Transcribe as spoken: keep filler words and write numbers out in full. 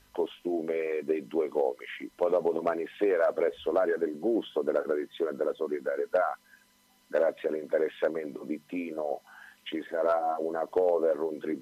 costume dei due comici. Poi dopo domani sera, presso l'Aria del Gusto, della tradizione e della solidarietà, grazie all'interessamento di Tino, ci sarà una cover, un tributo